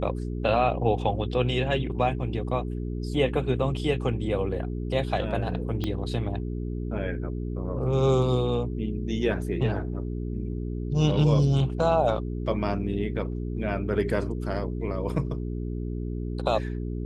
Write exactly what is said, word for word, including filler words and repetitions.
แบบแต่ว่าโหของคุณต้นนี้ถ้าอยู่บ้านคนเดียวก็เครียดก็คือต้องเครียดคนเดียวเลยอะแก้ไขใช่ปัญหาคนเดียวใช่ไหมใช่ครับก็เออมีดีอย่างเสียอย่างครับอืมอืมอืมเราก็ใช่ประมาณนี้กับงานบริการลูกค้าของเรา ครับ